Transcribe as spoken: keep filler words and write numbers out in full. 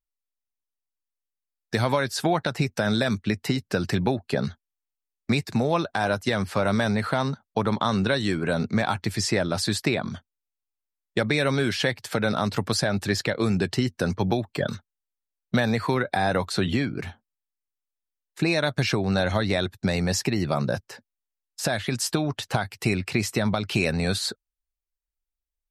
Det har varit svårt att hitta en lämplig titel till boken. Mitt mål är att jämföra människan och de andra djuren med artificiella system. Jag ber om ursäkt för den antropocentriska undertiteln på boken. Människor är också djur. Flera personer har hjälpt mig med skrivandet. Särskilt stort tack till Christian Balkenius